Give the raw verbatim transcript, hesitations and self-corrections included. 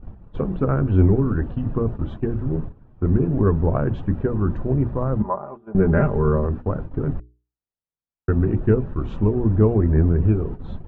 Sometimes, in order to keep up the schedule, the men were obliged to cover twenty-five miles in an hour on flat country to make up for slower going in the hills.